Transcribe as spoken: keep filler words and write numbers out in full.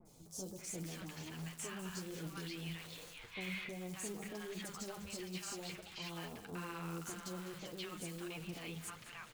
co by se nedá považuji rodinu. Tak jsem o tom začala přemýšlet a začala mi to i zajímat.